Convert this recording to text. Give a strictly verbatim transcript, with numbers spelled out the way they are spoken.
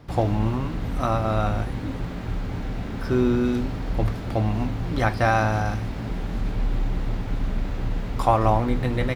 ผมเอ่อคือผมผมอยากจะขอร้องนิดนึงได้ไหม